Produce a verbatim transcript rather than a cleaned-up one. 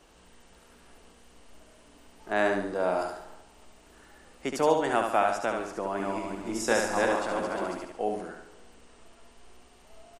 And uh, he told me how fast I was going. He said how much I was going over.